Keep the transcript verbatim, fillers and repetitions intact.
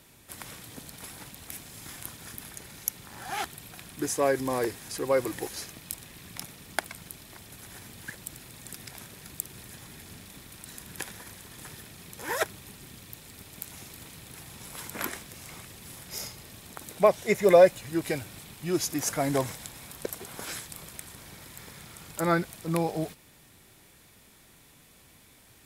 beside my survival box. But if you like, you can use this kind of, and I know